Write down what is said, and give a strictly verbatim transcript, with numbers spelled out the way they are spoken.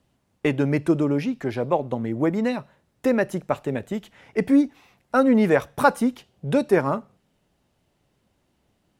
et de méthodologie que j'aborde dans mes webinaires, thématique par thématique, et puis un univers pratique de terrain